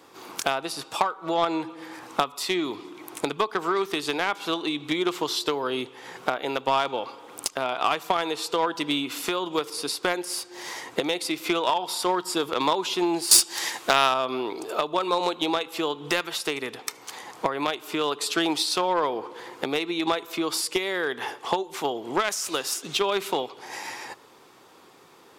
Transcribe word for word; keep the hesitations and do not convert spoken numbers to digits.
Uh, this is part one of two. And the book of Ruth is an absolutely beautiful story uh, in the Bible. Uh, I find this story to be filled with suspense. It makes you feel all sorts of emotions. Um, at one moment you might feel devastated, or you might feel extreme sorrow, and maybe you might feel scared, hopeful, restless, joyful.